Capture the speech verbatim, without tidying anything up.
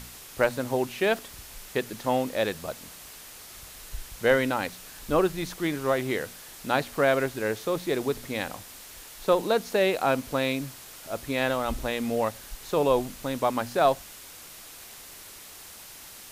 Press and hold shift, hit the tone edit button. Very nice. Notice these screens right here. Nice parameters that are associated with piano. So let's say I'm playing a piano and I'm playing more solo, playing by myself.